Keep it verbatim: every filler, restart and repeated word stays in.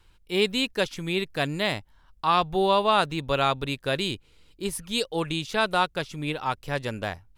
एह्‌दी कश्मीर कन्नै आबो-हवा दी बराबरी करी इसगी ओडिशा दा कश्मीर आखेआ जंदा ऐ।